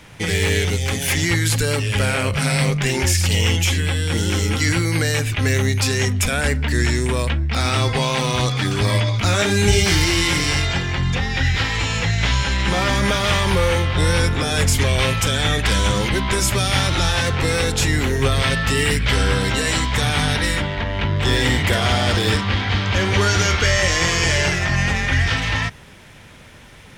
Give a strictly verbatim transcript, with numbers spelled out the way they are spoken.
A little confused about how things came true. Me and you met, Mary J type. Girl, you all I want, you all I need. My mama would like small town down with the spotlight, but you rock it, girl. Yeah, you got it. Yeah, you got it. And we're the best.